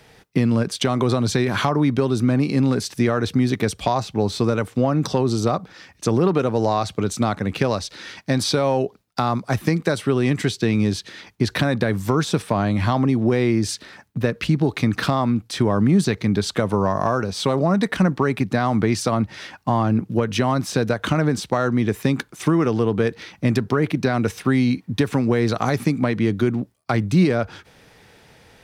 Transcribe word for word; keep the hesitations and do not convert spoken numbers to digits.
inlets. John goes on to say, how do we build as many inlets to the artist's music as possible so that if one closes up, it's a little bit of a loss, but it's not going to kill us? And so um, I think that's really interesting is, is kind of diversifying how many ways that people can come to our music and discover our artists. So I wanted to kind of break it down based on, on what John said. That kind of inspired me to think through it a little bit and to break it down to three different ways I think might be a good idea.